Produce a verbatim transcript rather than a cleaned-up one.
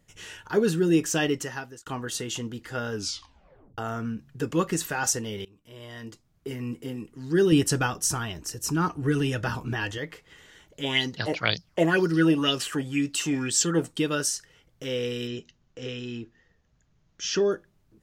I was really excited to have this conversation because um, the book is fascinating, and in in really it's about science. It's not really about magic. And that's and, right. And I would really love for you to sort of give us a a short